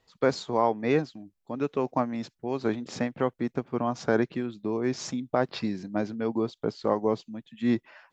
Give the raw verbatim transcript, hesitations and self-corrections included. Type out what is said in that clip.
pessoal mesmo, quando eu estou com a minha esposa, a gente sempre opta por uma série que os dois simpatizem, mas o meu gosto pessoal, eu gosto muito de